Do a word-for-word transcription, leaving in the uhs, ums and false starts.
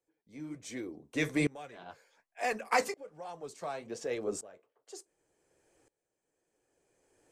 you Jew, give me money. Yeah. And I think what Rahm was trying to say was like, just